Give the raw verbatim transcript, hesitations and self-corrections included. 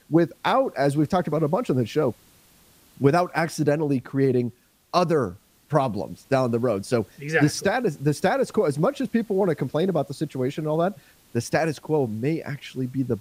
without, as we've talked about a bunch on the show, without accidentally creating other problems down the road. So exactly. the status, the status quo, as much as people want to complain about the situation and all that, the status quo may actually be the